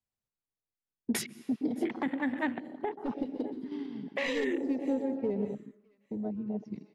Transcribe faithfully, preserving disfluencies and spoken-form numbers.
Eso sí se requiere imaginación.